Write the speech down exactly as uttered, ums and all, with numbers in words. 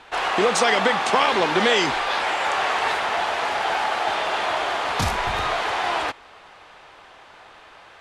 He looks like a big problem to me.